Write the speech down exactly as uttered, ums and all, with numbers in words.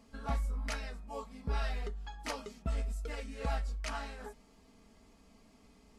Like some man's boogeyman. Told you niggas stay out your pants.